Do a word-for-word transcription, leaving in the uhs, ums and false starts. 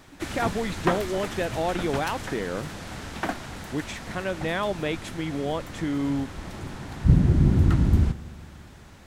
The Cowboys don't want that audio out there, which kind of now makes me want to